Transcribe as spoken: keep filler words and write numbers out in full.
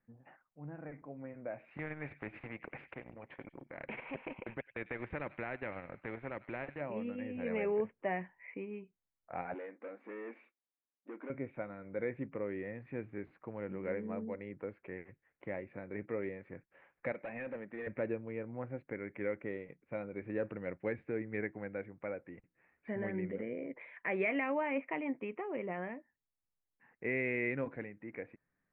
Una recomendación en específico, es que hay muchos lugares. Depende, ¿te gusta la playa o no? ¿Te gusta la playa o no Sí, me necesariamente? gusta, sí. Vale, entonces yo creo que San Andrés y Providencias es como los lugares más Mm, bonitos que, que hay, San Andrés y Providencias. Cartagena también tiene playas muy hermosas, pero creo que San Andrés sería el primer puesto y mi recomendación para ti. Es San muy lindo. Andrés. ¿Allá el agua es calientita o helada? Eh, no, calientica, sí.